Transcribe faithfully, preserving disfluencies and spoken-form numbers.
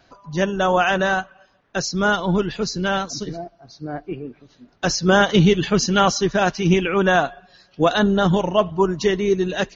جل وعلا أسماؤه الحسنى أسمائه الحسنى أسمائه الحسنى صفاته العلى، وأنه الرب الجليل الأكبر